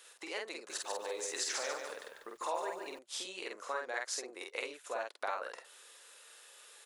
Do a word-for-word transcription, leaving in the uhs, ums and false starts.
The ending of this polonaise is triumphant, recalling in key and climaxing the A-flat ballad.